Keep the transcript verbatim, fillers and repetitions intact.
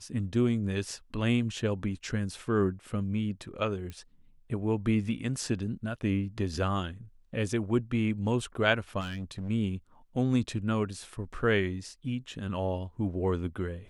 In doing this, blame shall be transferred from me to others. It will be the incident, not the design, as it would be most gratifying to me only to notice for praise each and all who wore the gray.